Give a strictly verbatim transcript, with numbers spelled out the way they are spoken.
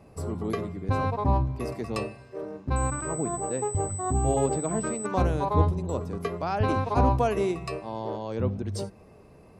모습을 보여드리기 위해서 계속해서 하고 있는데 뭐 제가 할 수 있는 말은 그것뿐인 것 같아요. 빨리 하루빨리 어, 여러분들을 집